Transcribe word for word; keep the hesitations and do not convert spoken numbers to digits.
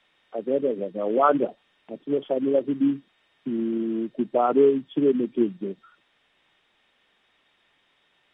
zvakaita zvakawanda atinofanira kudi kupare chiremekedzo.